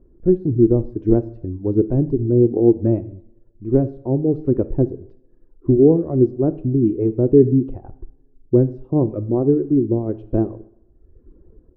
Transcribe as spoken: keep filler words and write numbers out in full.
The person who thus addressed him was a bent and lame old man, dressed almost like a peasant, who wore on his left knee a leather kneecap, whence hung a moderately large bell.